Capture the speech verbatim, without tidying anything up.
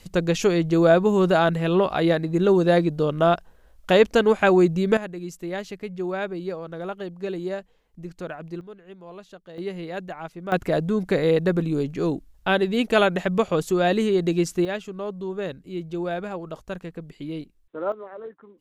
tagasho ee jawaabahooda aan helno ayaan idinla wadaagi doonaa. qaybtan waxaa weydiimaha dhageystayaasha ka jawaabaya oo nagala qayb galaya Doctor Cabdilmuncim oo la shaqeeya hay'adda caafimaadka adduunka ee W H O. aan idin kala dhexbaxo su'aalihii ee dhageystayaashu noo duubeen iyo jawaabaha uu dhakhtarka ka bixiyay. Salaamu calaykum